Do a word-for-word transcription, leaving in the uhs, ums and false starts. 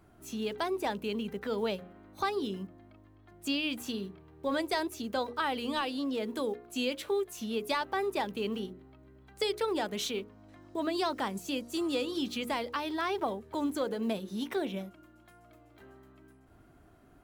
企业颁奖典礼的各位，欢迎！即日起，我们将启动二零二一年度杰出企业家颁奖典礼。最重要的是，我们要感谢今年一直在 iLevel 工作的每一个人。